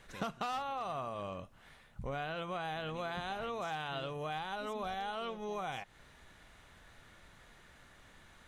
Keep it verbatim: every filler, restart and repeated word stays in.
Oh, well, well, well, well, well, well, well.